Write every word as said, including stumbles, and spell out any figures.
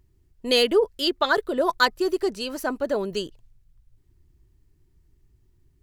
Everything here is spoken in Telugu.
నేడు ఈ పార్కులో అత్యధిక జీవసంపద ఉంది.